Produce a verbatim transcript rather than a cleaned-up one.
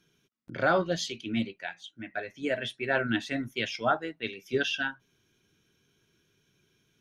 raudas y quiméricas, me parecía respirar una esencia suave, deliciosa.